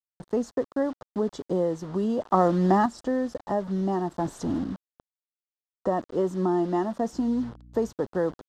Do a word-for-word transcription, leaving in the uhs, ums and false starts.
Facebook group, which is We Are Masters of Manifesting. That is my manifesting Facebook group,